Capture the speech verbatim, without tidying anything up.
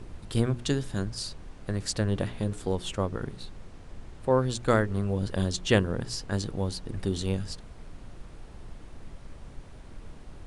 He came up to the fence and extended a handful of strawberries, for his gardening was as generous as it was enthusiastic.